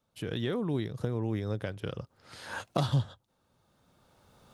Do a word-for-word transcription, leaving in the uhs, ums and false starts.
觉得也有露营，很有露营的感觉了啊。